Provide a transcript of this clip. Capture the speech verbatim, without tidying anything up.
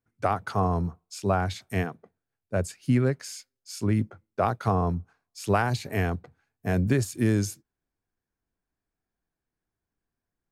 dot com slash amp. That's helix sleep dot com slash amp. And this is